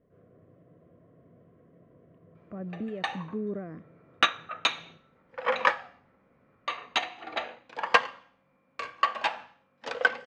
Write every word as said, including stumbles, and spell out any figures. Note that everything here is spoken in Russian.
Побег, дура.